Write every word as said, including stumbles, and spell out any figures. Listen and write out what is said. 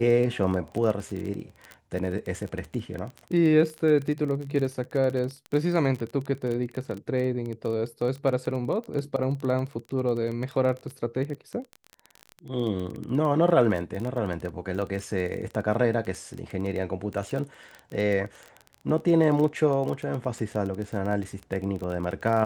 que yo me pude recibir y tener ese prestigio, ¿no? Y este título que quieres sacar es precisamente tú que te dedicas al trading y todo esto. ¿Es para hacer un bot? ¿Es para un plan futuro de mejorar tu estrategia, quizá? Mm, no, no realmente, no realmente, porque lo que es eh, esta carrera, que es ingeniería en computación, eh, no tiene mucho, mucho énfasis a lo que es el análisis técnico de mercado